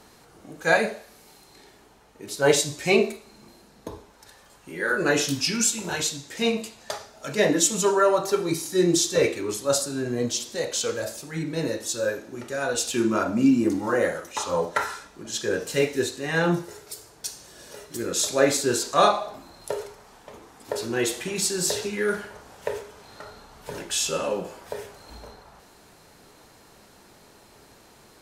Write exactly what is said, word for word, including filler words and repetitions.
Okay, it's nice and pink here, nice and juicy, nice and pink. Again, this was a relatively thin steak. It was less than an inch thick, so that three minutes uh, we got us to uh, medium rare. So we're just going to take this down. We're going to slice this up. Some nice pieces here, like so.